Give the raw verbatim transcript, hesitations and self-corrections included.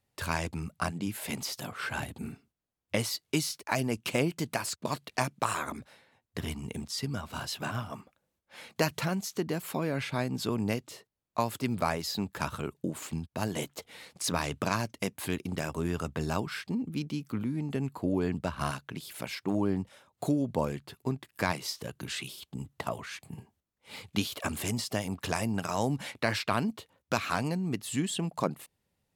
treiben an die Fensterscheiben. Es ist eine Kälte, dass Gott erbarm. Drin im Zimmer war's warm. Da tanzte der Feuerschein so nett auf dem weißen Kachelofen Ballett. Zwei Bratäpfel in der Röhre belauschten, wie die glühenden Kohlen behaglich verstohlen, Kobold- und Geistergeschichten tauschten. Dicht am Fenster im kleinen Raum, da stand, behangen mit süßem Konf